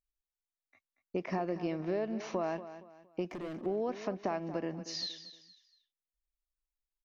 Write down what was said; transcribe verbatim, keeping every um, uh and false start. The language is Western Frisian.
Ik ha der gjin wurden foar, ik rin oer fan tankberens.